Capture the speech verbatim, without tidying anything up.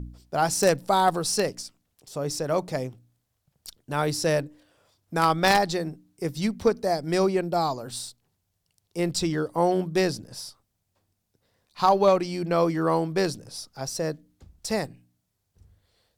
that I said five or six. So he said, okay. Now he said, now imagine if you put that million dollars into your own business. How well do you know your own business? I said ten.